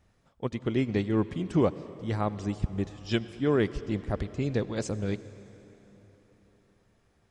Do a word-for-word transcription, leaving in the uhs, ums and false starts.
Und die Kollegen der European Tour, die haben sich mit Jim Furyk, dem Kapitän der U S-Amerikaner,